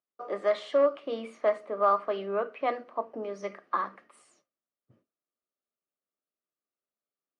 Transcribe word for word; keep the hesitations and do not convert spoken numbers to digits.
is a showcase festival for European pop music acts.